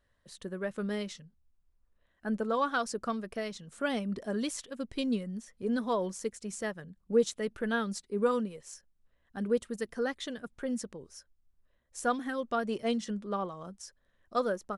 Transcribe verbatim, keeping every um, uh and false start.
to the Reformation, and the Lower House of Convocation framed a list of opinions in the whole sixty-seven, which they pronounced erroneous, and which was a collection of principles, some held by the ancient Lollards, others by